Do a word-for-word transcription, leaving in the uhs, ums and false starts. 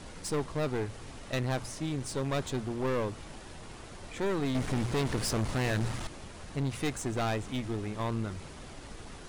so clever, and have seen so much of the world. Surely you can think of some plan." And he fixed his eyes eagerly on them.